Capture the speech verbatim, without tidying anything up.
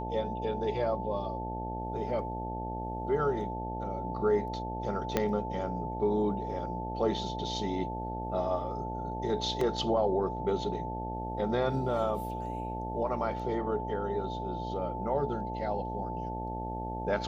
and and they have uh, they have very uh, great entertainment and food and places to see. Uh, it's it's well worth visiting. And then uh, one of my favorite areas is uh, Northern California. That's